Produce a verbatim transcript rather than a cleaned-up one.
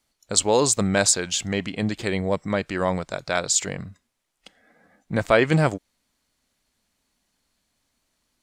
as well as the message may be indicating what might be wrong with that data stream. And if I even have